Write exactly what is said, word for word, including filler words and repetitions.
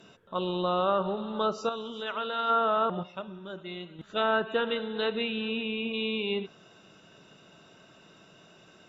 اللهم صل على محمد خاتم النبيين